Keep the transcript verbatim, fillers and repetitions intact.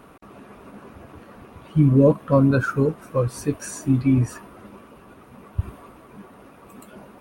He worked on the show for six series.